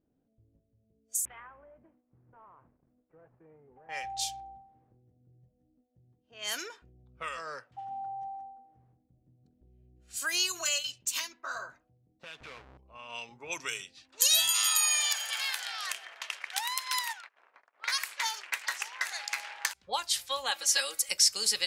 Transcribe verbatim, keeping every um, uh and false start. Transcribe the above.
Salad sauce. Dressing ranch. Him. Her. Freeway temper. Tantrum. Um, road rage. Yeah! Awesome! Watch full episodes, exclusive